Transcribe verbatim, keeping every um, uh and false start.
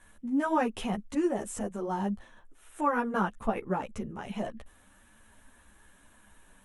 "No, I can't do that," said the lad, "for I'm not quite right in my head."